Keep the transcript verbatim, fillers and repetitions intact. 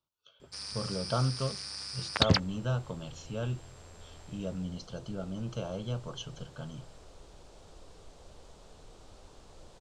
Por lo tanto, está unida comercial y administrativamente a ella por su cercanía.